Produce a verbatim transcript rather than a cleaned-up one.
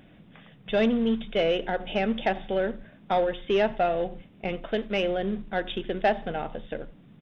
Joining me today are Pam Kessler, our C F O, and Clint Malin, our Chief Investment Officer.